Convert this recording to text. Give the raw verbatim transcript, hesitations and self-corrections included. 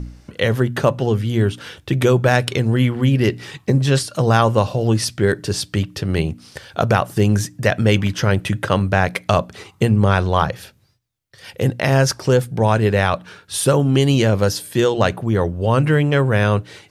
every couple of years to go back and reread it and just allow the Holy Spirit to speak to me about things that may be trying to come back up in my life. And as Cliff brought it out, so many of us feel like we are wandering around